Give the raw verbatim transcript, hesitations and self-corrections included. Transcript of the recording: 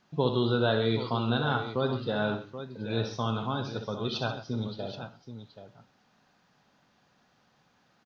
با دوز دریایی خواندن افرادی که از رسانه‌ها استفاده شخصی می‌کردن.